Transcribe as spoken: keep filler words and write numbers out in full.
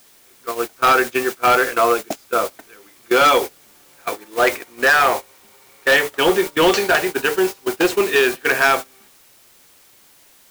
garlic powder, ginger powder, and all that good stuff. There we go. How we like it now. Okay. The only thing, the only thing that I think the difference with this one is you're gonna have